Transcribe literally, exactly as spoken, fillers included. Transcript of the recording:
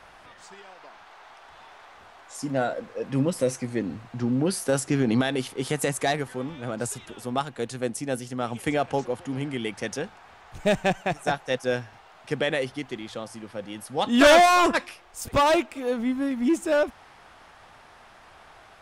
Cena, du musst das gewinnen. Du musst das gewinnen. Ich meine, ich, ich hätte es jetzt geil gefunden, wenn man das so machen könnte, wenn Cena sich mal einen Fingerpoke auf Doom hingelegt hätte. gesagt hätte, Cabana, ich gebe dir die Chance, die du verdienst. What the fuck? Spike, wie, wie, wie hieß der?